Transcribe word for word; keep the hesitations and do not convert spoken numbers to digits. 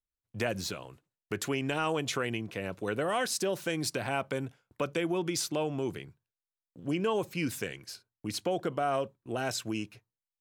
dead zone between now and training camp, where there are still things to happen, but they will be slow moving. We know a few things. We spoke about last week